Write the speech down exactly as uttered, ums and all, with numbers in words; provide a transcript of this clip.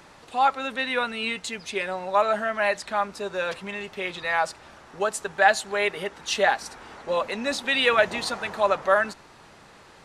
Popular video on the YouTube channel, and a lot of the Herman heads come to the community page and ask, what's the best way to hit the chest? Well, in this video I do something called a burns